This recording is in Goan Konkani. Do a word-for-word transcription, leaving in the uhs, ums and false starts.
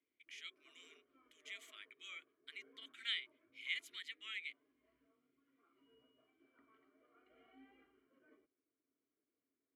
शिक्षक म्हणून तुझे फाटबळ आणि तोखणाय हेच माझे बळगे.